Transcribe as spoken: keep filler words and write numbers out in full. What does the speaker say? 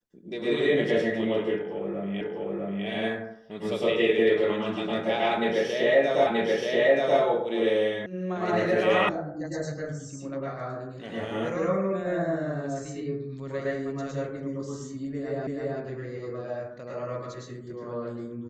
Devo dire che mi piace anche molto il pollo, a me, il pollo, a me, eh. Non, non so se te che non mangi tanta carne per scelta, carne per scelta, oppure... Ma in realtà mi piace tantissimo la carne, uh-huh. Però non è, sì, vorrei mangiare il meno possibile, anche perché vabbè, la roba che c'è dietro all'industria